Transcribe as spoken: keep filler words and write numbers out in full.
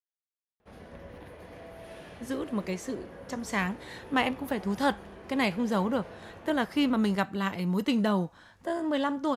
Giữ được một cái sự trong sáng, mà em cũng phải thú thật, cái này không giấu được. Tức là khi mà mình gặp lại mối tình đầu, tức mười lăm tuổi